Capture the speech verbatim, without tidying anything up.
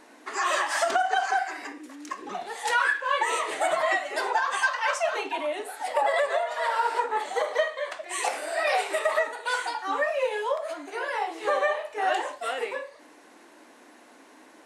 That's not funny. I should think it is. How are you? I'm good. Good. That's funny.